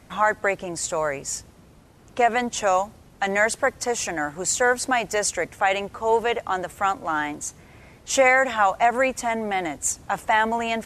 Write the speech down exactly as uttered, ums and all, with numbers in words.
Heartbreaking stories. Kevin Cho, a nurse practitioner who serves my district fighting COVID on the front lines, shared how every ten minutes a family and